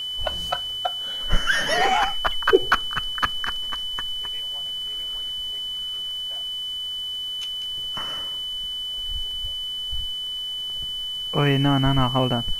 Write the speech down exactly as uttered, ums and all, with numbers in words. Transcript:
Wait, no, no, no, hold on.